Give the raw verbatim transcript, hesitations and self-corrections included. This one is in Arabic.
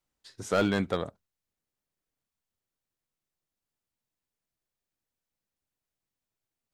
اسألني انت بقى.